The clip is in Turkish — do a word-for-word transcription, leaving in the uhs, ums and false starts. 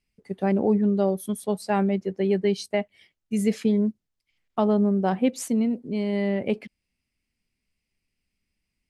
kötü. Hani oyunda olsun, sosyal medyada ya da işte dizi film alanında hepsinin e, ekran